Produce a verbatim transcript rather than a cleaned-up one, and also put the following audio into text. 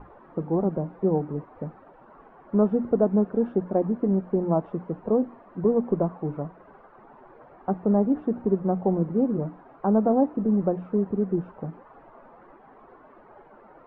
города и области. Но жить под одной крышей с родительницей и младшей сестрой было куда хуже. Остановившись перед знакомой дверью, она дала себе небольшую передышку.